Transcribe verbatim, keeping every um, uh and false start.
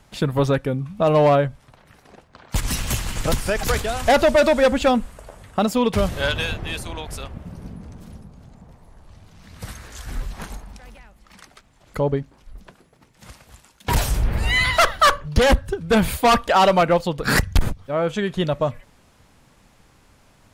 For a second. I don't know why. Perfekt breaka. Ett upp, ett upp, jag pushar han. Han är solo tror jag. Ja, det, det är solo också. Kobe. Get the fuck out of my drop zone. Jag försöker kidnappa.